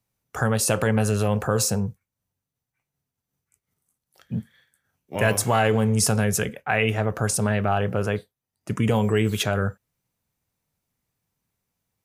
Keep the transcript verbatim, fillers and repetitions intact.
pretty much separate him as his own person. Wow. That's why when you sometimes like, I have a person in my body, but it's like, we don't agree with each other.